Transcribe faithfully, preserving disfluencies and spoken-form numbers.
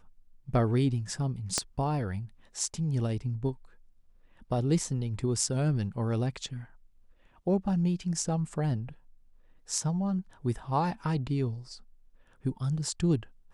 by reading some inspiring, stimulating book, by listening to a sermon or a lecture, or by meeting some friend, someone with high ideals who understood